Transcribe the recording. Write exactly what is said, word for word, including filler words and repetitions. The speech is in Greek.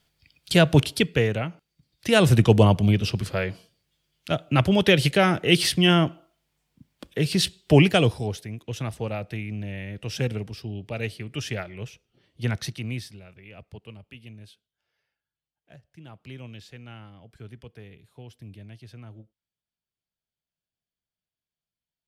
Και από εκεί και πέρα, τι άλλο θετικό μπορούμε να πούμε για το Shopify? Να πούμε ότι αρχικά έχεις, μια, έχεις πολύ καλό hosting όσον αφορά την, το server που σου παρέχει ούτως ή άλλως, για να ξεκινήσεις δηλαδή από το να πήγαινες, ε, τι να πλήρωνες ένα οποιοδήποτε hosting για να έχεις ένα